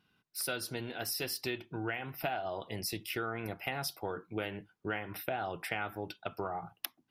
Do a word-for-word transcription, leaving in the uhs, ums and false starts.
Sussman assisted Ramphal in securing a passport when Ramphal traveled abroad.